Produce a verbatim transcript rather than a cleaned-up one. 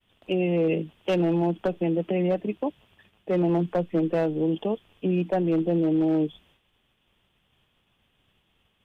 Eh, tenemos paciente pediátrico, tenemos pacientes adultos y también tenemos